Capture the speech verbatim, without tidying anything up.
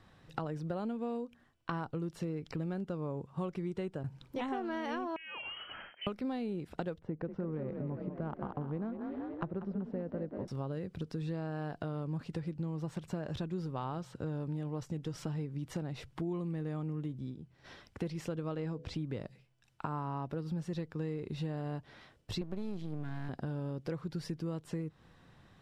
Alex Belanovou a Luci Klimentovou. Holky, vítejte. Děkujeme, ahoj. Holky mají v adopci kocoury Mochita a Alvina a proto jsme se je tady pozvali, protože uh, Mochito chytnul za srdce řadu z vás, uh, měl vlastně dosahy více než půl milionu lidí, kteří sledovali jeho příběh. A proto jsme si řekli, že přiblížíme uh, trochu tu situaci